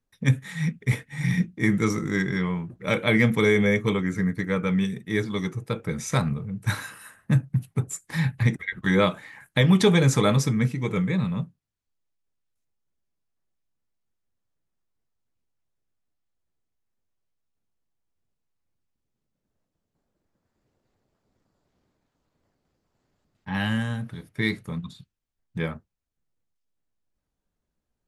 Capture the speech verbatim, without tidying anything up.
Entonces, eh, a- alguien por ahí me dijo lo que significa también, y es lo que tú estás pensando. Entonces, hay que tener cuidado. Hay muchos venezolanos en México también, ¿o no? Ah, perfecto. No sé. Ya.